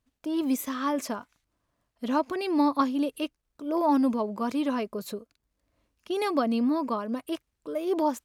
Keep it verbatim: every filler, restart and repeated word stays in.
कति विशाल छ र पनि म अहिले एक्लो अनुभव गरिरहेको छु किनभने म घरमा एक्लै बस्छु।